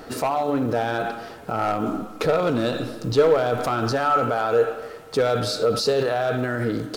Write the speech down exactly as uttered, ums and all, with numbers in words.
Following that um, covenant, Joab finds out about it. Joab's upset at Abner. He